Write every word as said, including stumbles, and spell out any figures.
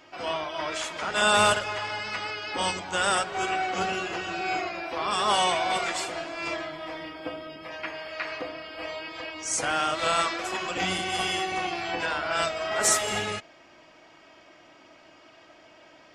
Başlanır Bağda bülbül bağışın Sevap kumrine nasip